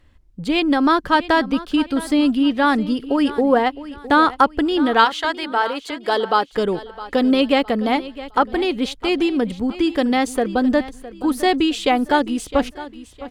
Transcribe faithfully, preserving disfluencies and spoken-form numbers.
जे नमां खाता दिक्खी तुसें गी र्‌हानगी होई होऐ तां अपनी नराशा दे बारे च गल्ल बात करो, कन्नै गै कन्नै अपने रिश्ते दी मजबूती कन्नै सरबंधत कुसै बी शैंका गी स्पश्ट